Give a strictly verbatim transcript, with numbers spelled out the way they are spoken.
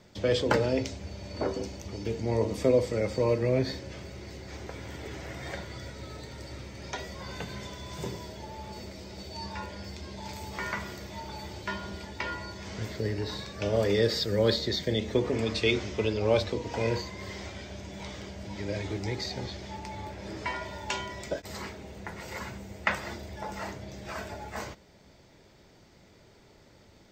Special today, a bit more of a filler for our fried rice. Actually this, oh yes, the rice just finished cooking. We cheat and put in the rice cooker first. Give that a good mix.